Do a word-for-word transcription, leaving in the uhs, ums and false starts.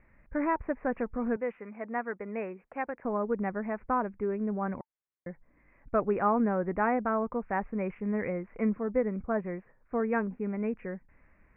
Perhaps if such a prohibition had never been made, Capitola would never have thought of doing the one or the other. But we all know the diabolical fascination there is in forbidden pleasures for young human nature.